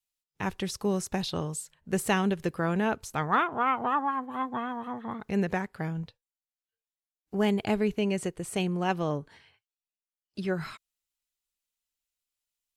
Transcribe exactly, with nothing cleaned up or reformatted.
after-school specials, the sound of the grown-ups, the rah, rah, rah, rah, rah, rah, rah, in the background. When everything is at the same level, your